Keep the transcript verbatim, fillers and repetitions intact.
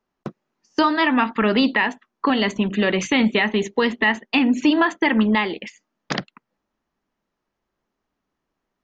Son hermafroditas con las inflorescencias dispuestas en cimas terminales.